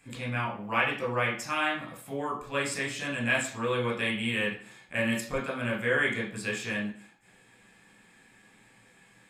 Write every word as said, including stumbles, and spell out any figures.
came out right at the right time for PlayStation, and that's really what they needed, and it's put them in a very good position.